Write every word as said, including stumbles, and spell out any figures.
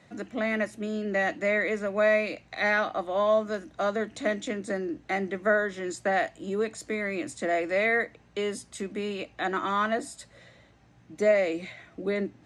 The planets mean that there is a way out of all the other tensions and, and diversions that you experience today. There is to be an honest day when